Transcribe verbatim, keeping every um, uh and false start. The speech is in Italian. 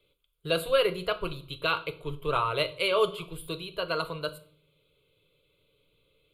La sua eredità politica e culturale è oggi custodita dalla Fondazione